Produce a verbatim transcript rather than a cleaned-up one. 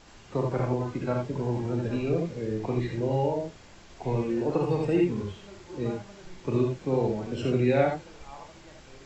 toca romantizarse con un anterior, eh, colisionó con otros dos vehículos, eh, producto de su habilidad